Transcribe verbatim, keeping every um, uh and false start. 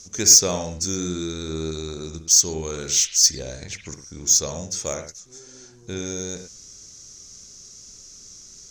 vocação de, de pessoas especiais, porque o são, de facto, uh,